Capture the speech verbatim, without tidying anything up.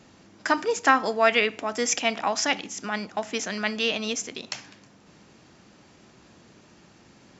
company staff avoided reporters camped outside its office on Monday and yesterday